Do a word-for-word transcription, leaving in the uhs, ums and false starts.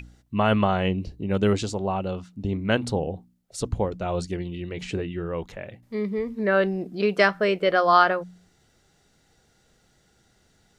my mind, you know, there was just a lot of the mental support that I was giving you to make sure that you're okay. Mm-hmm. No, you definitely did a lot of